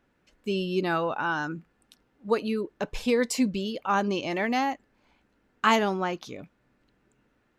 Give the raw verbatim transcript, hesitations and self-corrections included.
the, you know, um, what you appear to be on the internet, I don't like you.